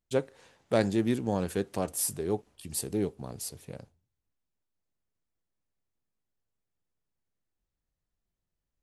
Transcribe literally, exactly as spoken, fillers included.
bence bir muhalefet partisi de yok, kimse de yok maalesef yani.